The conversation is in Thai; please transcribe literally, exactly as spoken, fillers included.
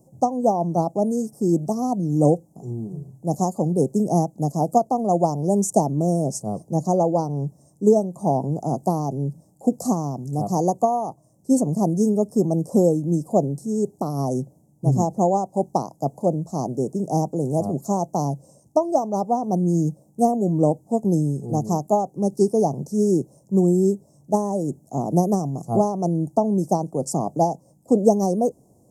ต้องยอมรับว่านี่คือด้านลบนะคะของเดทติ้งแอปนะคะก็ต้องระวังเรื่องสแกมเมอร์นะคะระวังเรื่องของเอ่อการคุกคามนะคะแล้วก็ที่สำคัญยิ่งก็คือมันเคยมีคนที่ตายนะคะเพราะว่าพบปะกับคนผ่านเดทติ้งแอปอะไรเงี้ยถูกฆ่าตายต้องยอมรับว่ามันมีแง่มุมลบพวกนี้นะคะก็เมื่อกี้ก็อย่างที่นุ้ยได้แนะนำว่ามันต้องมีการตรวจสอบและคุณยังไงไม่